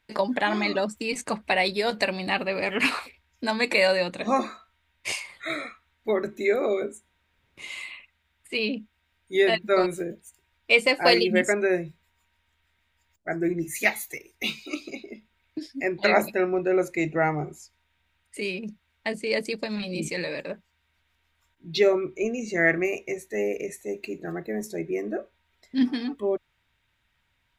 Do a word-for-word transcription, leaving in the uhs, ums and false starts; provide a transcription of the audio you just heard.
comprarme los discos para yo terminar de verlo. No me quedo de otra. Oh, por Dios. Sí, Y tal cual. entonces, Ese fue el ahí fue inicio. cuando, cuando iniciaste. Algo- Entraste al mundo de los K-dramas. Sí, así, así fue mi inicio, la verdad. Yo inicié a verme este, este K-drama que me estoy viendo Ujú.